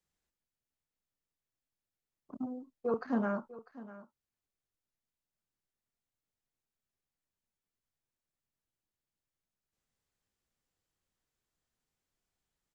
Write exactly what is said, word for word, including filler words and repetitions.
嗯，有可能，有可能。